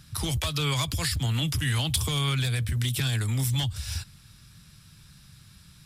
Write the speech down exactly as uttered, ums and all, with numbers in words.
court, pas de rapprochement non plus entre les Républicains et le mouvement